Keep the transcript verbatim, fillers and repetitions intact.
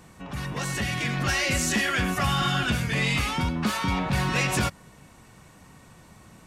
What's taking place here in front of me?